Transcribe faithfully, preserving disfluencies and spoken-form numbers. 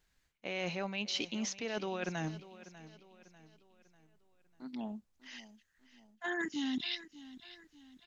É realmente inspirador, né? Uhum.